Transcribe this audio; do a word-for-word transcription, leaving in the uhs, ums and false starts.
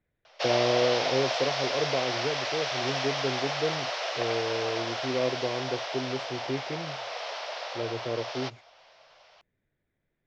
فهي بصراحة الأربع أجزاء بتوعه حلوين جدًا، جدًا. آآ وفي برضه عندك فيلم اسمه Taken لو ما تعرفوش.